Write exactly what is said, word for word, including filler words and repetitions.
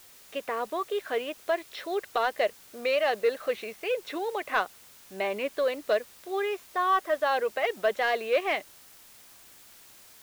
किताबों की खरीद पर छूट पाकर मेरा दिल खुशी से झूम उठा। मैंने तो इन पर पूरे सात हजार रुपए बचा लिए हैं।